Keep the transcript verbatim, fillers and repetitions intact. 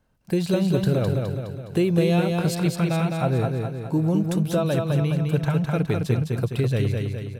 दैज्लां बोथोराव, दैमाया खोस्लिफाना आरो गुबुन थुबजा लाइफांनि गोथां कार्पेटजों खोबथे जायो।